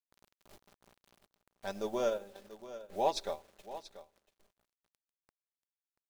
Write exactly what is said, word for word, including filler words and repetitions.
And the Word, and the Word was God, was God.